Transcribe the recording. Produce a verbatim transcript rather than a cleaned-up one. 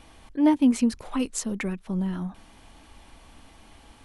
Nothing seems quite so dreadful now.